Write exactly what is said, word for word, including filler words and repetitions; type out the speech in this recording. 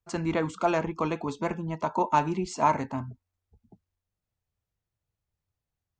hartzen dira Euskal Herriko leku ezberdinetako agiri zaharretan.